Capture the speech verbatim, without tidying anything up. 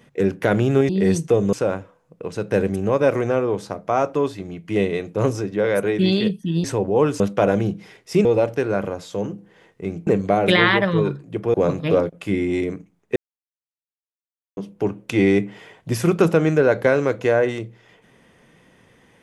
el camino y Sí, esto no, o sea, o sea, terminó de arruinar los zapatos y mi pie. Entonces yo agarré y dije, sí, sí, hizo bolsa, no es para mí. Sin darte la razón, en, sin embargo, yo puedo, claro, yo puedo ok, cuanto a que, porque disfrutas también de la calma que hay